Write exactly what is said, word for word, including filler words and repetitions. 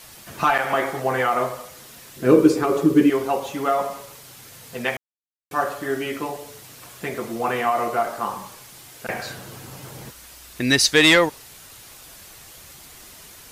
Hi, I'm Mike from One A Auto. I hope this how-to video helps you out. And next parts for your vehicle, think of one A auto dot com. Thanks. In this video,